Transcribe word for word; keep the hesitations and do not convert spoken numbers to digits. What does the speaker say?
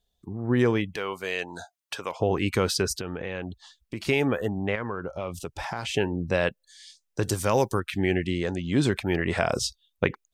really dove in to the whole ecosystem and became enamored of the passion that the developer community and the user community has. Like